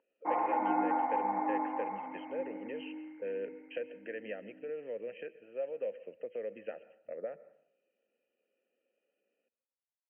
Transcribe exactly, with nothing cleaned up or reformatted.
egzaminy eksternistyczne również przed gremiami, które wywodzą się z zawodowców. To, co robi Z A S P, prawda?